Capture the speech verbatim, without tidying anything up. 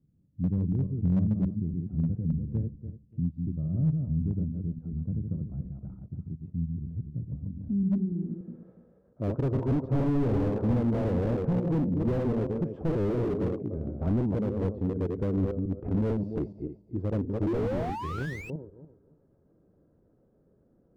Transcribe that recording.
이렇게 김만배 씨에게 전달했는데 김 씨가 종교단체에 전달했다고 말했다. 이렇게 진술을 했다고 합니다. 음. 아, 그래서 검찰이 지난달에 평균 이 년의 추초를 남은 번에서 진술했던 이 백명 씨, 이 사람 불법이었는데